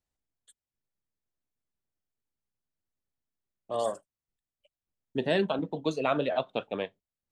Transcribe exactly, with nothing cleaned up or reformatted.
اه، متهيألي انتوا عندكم الجزء العملي اكتر كمان.